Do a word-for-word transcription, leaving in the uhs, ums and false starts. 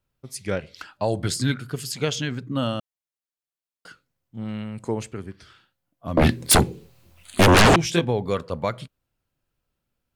цигари. А обясни ли какъв е сегашният вид на... М- какво имаш предвид? Ами, въобще Българ табак и